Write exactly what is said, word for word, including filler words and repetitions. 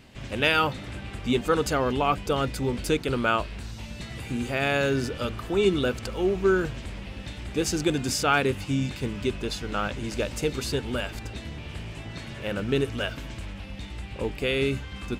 And now the Inferno Tower locked onto him, taking him out. He has a queen left over. This is going to decide if he can get this or not. He's got ten percent left and a minute left. Okay, the